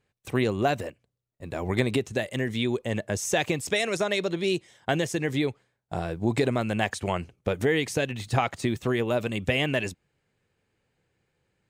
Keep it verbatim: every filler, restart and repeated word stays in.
three eleven. And uh, we're going to get to that interview in a second. Span was unable to be on this interview. Uh, we'll get him on the next one. But very excited to talk to three eleven, a band that is